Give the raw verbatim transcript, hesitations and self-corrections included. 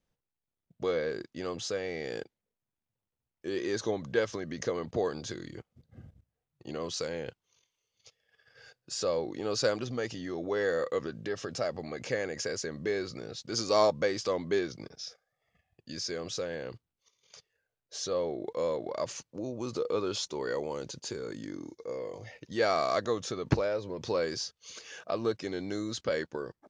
but you know what I'm saying, it, it's gonna definitely become important to you. You know what I'm saying? So, you know what I'm saying, I'm just making you aware of the different type of mechanics that's in business. This is all based on business. You see what I'm saying? So, uh, I, what was the other story I wanted to tell you? Uh, yeah, I go to the plasma place. I look in the newspaper,